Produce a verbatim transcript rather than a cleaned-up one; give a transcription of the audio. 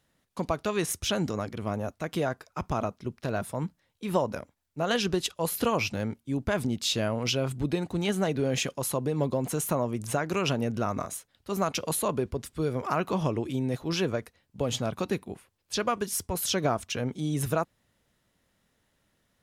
Kompaktowy sprzęt do nagrywania, takie jak aparat lub telefon i wodę. Należy być ostrożnym i upewnić się, że w budynku nie znajdują się osoby mogące stanowić zagrożenie dla nas, to znaczy osoby pod wpływem alkoholu i innych używek bądź narkotyków. Trzeba być spostrzegawczym i zwracać